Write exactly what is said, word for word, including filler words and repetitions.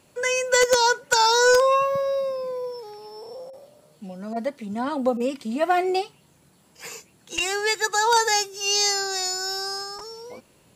මොනවද පිනා ඔබ මේ කියවන්නේ? කියව එක තමයි දැන් කියවේ.